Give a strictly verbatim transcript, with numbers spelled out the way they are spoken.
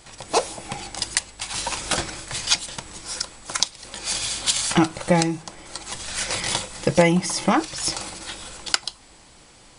Up go the base flaps.